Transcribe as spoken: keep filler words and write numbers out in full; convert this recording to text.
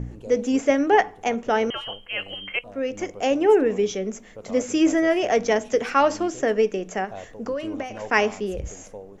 The December Employment incorporated annual revisions to the seasonally adjusted household survey data going back five years.